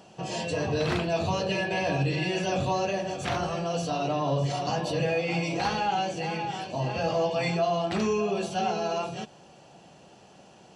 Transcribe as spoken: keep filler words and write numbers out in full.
جبريل خادم ریز خاره صحن سرا حجره عظیم آب اقیانوسم